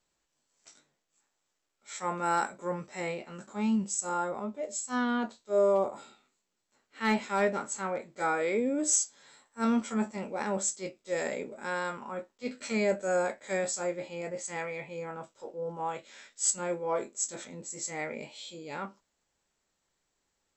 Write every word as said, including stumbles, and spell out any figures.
from uh, Grumpy and the Queen. So I'm a bit sad, but hey ho, that's how it goes. Um, I'm trying to think what else did do. Um, I did clear the curse over here, this area here, and I've put all my Snow White stuff into this area here.